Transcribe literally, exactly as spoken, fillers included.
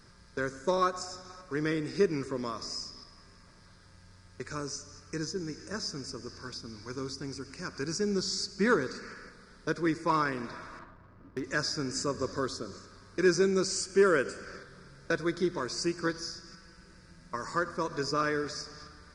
Their thoughts remain hidden from us because it is in the essence of the person where those things are kept. It is in the spirit that we find the essence of the person. It is in the spirit that we keep our secrets, our heartfelt desires,